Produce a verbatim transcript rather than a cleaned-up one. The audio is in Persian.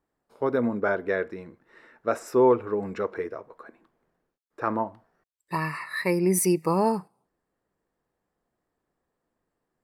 خودمون برگردیم و صلح رو اونجا پیدا بکنیم. تمام. به خیلی زیبا.